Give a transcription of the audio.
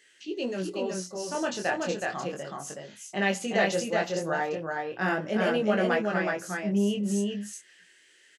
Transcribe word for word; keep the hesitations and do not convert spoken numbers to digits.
achieving those goals, those goals, so much of that, so much takes, of that confidence. takes confidence. And I see that, and just, I see that left, just and left and right. Um, in um, any one, in of, my, one of my clients needs, needs